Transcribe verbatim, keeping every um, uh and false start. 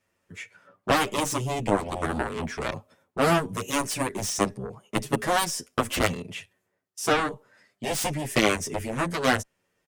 Why isn't he doing a normal intro? Well, the answer is simple. It's because of change. So, U C P fans, if you heard the last